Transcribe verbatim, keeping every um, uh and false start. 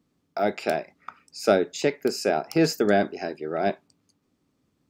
Okay, so check this out. Here's the ramp behavior, right?